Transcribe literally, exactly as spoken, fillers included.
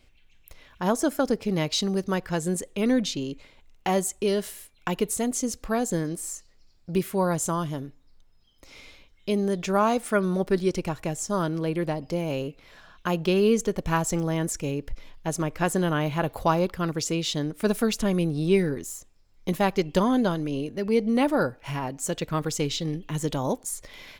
I also felt a connection with my cousin's energy, as if I could sense his presence before I saw him. In the drive from Montpellier to Carcassonne later that day, I gazed at the passing landscape as my cousin and I had a quiet conversation for the first time in years. In fact, it dawned on me that we had never had such a conversation as adults,